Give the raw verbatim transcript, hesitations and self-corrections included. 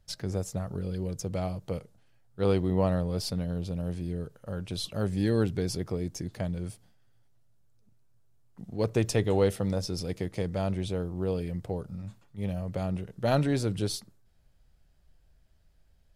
because that's not really what it's about. But really, we want our listeners and our viewer, or just our viewers, basically, to kind of what they take away from this is like, okay, boundaries are really important. You know, boundary boundaries of just